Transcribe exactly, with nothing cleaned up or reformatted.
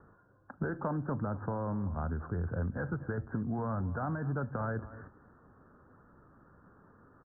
Willkommen zur Plattform Radio Free F M. Es ist sechzehn Uhr und damit wieder Zeit